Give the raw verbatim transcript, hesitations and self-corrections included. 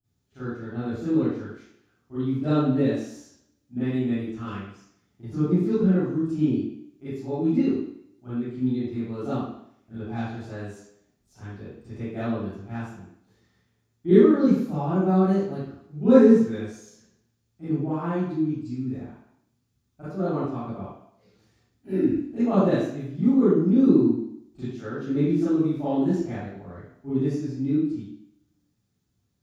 church or another similar church where you've done this many, many times. And so it can feel kind of routine. It's what we do when the communion table is up and the pastor says it's time to, to take the elements and pass them. Have you ever really thought about it? Like, what is this? And why do we do that? That's what I want to talk about. Think about this. If you were new to church, and maybe some of you fall in this category, where this is new to you,